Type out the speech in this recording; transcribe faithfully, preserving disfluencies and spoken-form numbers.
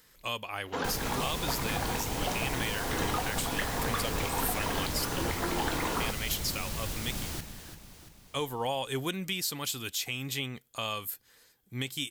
Ub Iwerks. Ub is the, is the animator who actually comes up with the finalized animation style of Mickey. Overall, it wouldn't be so much of the changing of Mickey